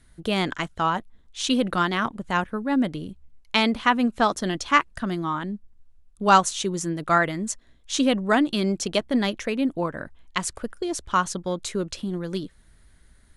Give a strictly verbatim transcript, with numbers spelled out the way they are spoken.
Again, I thought she had gone out without her remedy, and having felt an attack coming on, whilst she was in the gardens, she had run in to get the nitrate in order as quickly as possible to obtain relief.